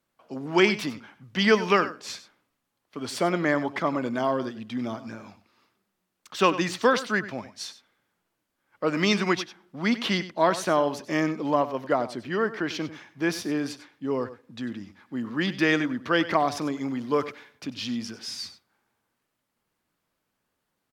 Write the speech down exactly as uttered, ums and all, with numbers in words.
waiting. Be alert, for the Son of Man will come at an hour that you do not know. So these first three points are the means in which we keep ourselves in the love of God. So if you're a Christian, this is your duty. We read daily, we pray constantly, and we look to Jesus.